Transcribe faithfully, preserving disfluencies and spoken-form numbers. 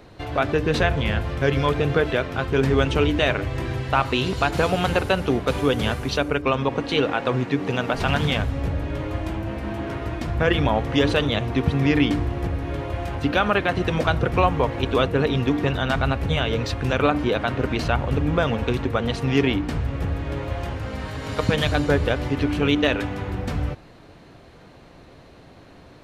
Pada dasarnya, harimau dan badak adalah hewan soliter. Tapi, pada momen tertentu, keduanya bisa berkelompok kecil atau hidup dengan pasangannya. Harimau biasanya hidup sendiri. Jika mereka ditemukan berkelompok, itu adalah induk dan anak-anaknya yang sebentar lagi akan berpisah untuk membangun kehidupannya sendiri. Kebanyakan badak hidup soliter.